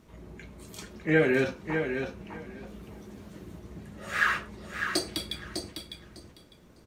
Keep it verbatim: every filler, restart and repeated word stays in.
Here it is. Here it is. Here it is.